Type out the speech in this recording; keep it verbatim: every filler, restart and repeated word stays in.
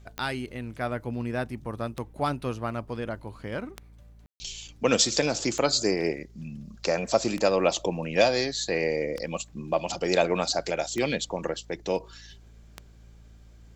hay en cada comunidad y, por tanto, cuántos van a poder acoger? Bueno, existen las cifras de que han facilitado las comunidades. Eh, hemos, vamos a pedir algunas aclaraciones con respecto